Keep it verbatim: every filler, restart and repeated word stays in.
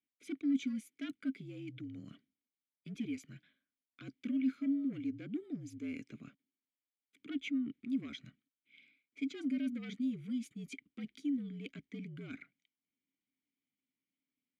Все получилось так, как я и думала. Интересно, а троллиха Молли додумалась до этого? Впрочем, неважно. Сейчас гораздо важнее выяснить, покинул ли отель Гар.